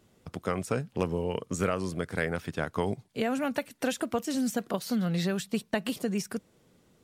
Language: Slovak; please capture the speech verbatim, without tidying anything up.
a pukance, lebo zrazu sme krajina feťákov. Ja už mám tak trošku pocit, že sme sa posunuli, že už v tých takýchto disku